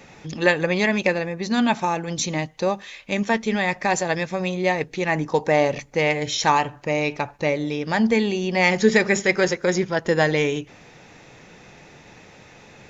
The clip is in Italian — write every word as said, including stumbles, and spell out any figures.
La, la migliore amica della mia bisnonna fa l'uncinetto e infatti noi a casa, la mia famiglia è piena di coperte, sciarpe, cappelli, mantelline, tutte queste cose così fatte da lei.